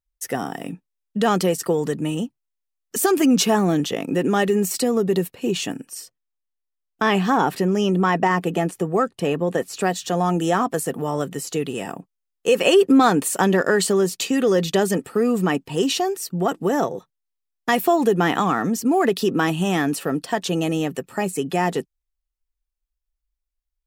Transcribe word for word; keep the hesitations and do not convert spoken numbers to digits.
Skye, Dante scolded me. Something challenging that might instill a bit of patience. I huffed and leaned my back against the work table that stretched along the opposite wall of the studio. If eight months under Ursula's tutelage doesn't prove my patience, what will? I folded my arms, more to keep my hands from touching any of the pricey gadgets